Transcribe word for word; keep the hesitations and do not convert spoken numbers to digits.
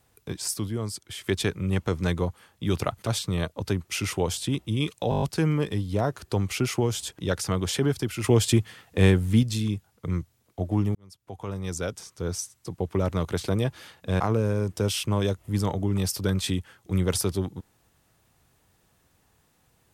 studiując w świecie niepewnego jutra. Właśnie o tej przyszłości i o tym, jak tą przyszłość, jak samego siebie w tej przyszłości widzi ogólnie mówiąc pokolenie Z, to jest to popularne określenie, ale też no, jak widzą ogólnie studenci Uniwersytetu